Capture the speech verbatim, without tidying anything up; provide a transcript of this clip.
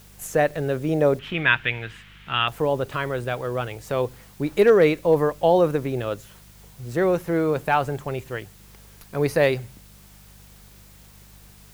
set and the vnode key mappings uh, for all the timers that we're running. So we iterate over all of the vnodes, zero through one thousand twenty-three. And we say,